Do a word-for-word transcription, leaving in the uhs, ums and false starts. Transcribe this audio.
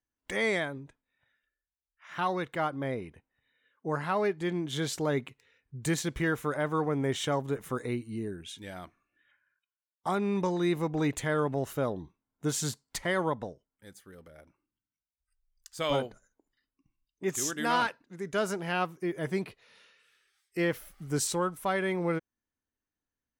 understand how it got made or how it didn't just like disappear forever when they shelved it for eight years. Yeah. Unbelievably terrible film. This is terrible. It's real bad. So but it's do do not, not, it doesn't have, I think if the sword fighting would